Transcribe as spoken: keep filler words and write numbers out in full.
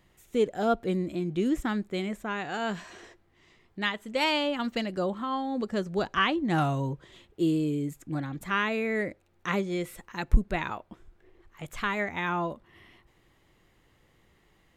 sit up and, and do something. It's like, uh, not today. I'm finna go home, because what I know is when I'm tired, I just, I poop out. I tire out.